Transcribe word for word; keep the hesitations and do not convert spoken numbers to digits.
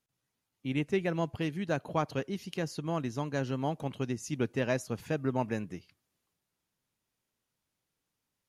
Il était également prévu d'accroître efficacement les engagements contre des cibles terrestres faiblement blindées.